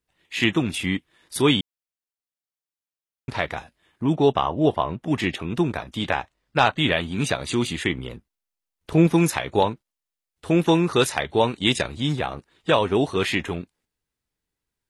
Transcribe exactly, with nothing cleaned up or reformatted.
是动区，所以动态感。如果把卧房布置成动感地带，那必然影响休息睡眠。通风采光，通风和采光也讲阴阳，要柔和适中。